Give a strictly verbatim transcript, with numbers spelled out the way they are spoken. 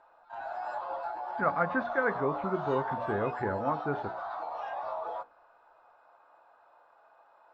You know, I just got to go through the book and say, okay, I want this